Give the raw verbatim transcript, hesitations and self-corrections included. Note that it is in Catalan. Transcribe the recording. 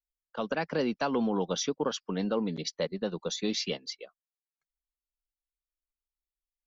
caldrà acreditar l'homologació corresponent del Ministeri d'Educació i Ciència.